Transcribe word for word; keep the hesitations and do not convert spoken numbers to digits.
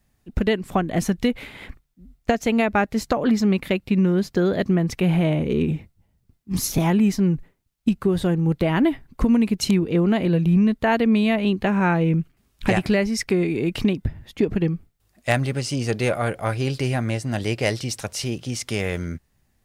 på den front. Altså det, der tænker jeg bare, at det står ligesom ikke rigtig noget sted, at man skal have øh, særlige sådan, i går så en moderne kommunikative evner eller lignende. Der er det mere en, der har, øh, har ja. de klassiske øh, knep styr på dem. Jamen det er præcis, og, det, og, og hele det her med sådan at lægge alle de strategiske... Øh,